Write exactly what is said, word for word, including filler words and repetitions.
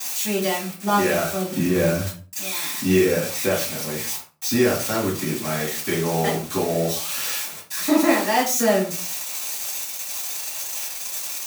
freedom, love yeah, for the yeah, yeah, yeah, definitely. So yeah, that would be my big old goal. That's a